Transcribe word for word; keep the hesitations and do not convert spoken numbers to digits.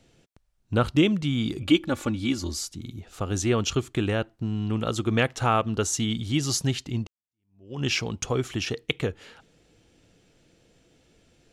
Nachdem die Gegner von Jesus, die Pharisäer und Schriftgelehrten, nun also gemerkt haben, dass sie Jesus nicht in die dämonische und teuflische Ecke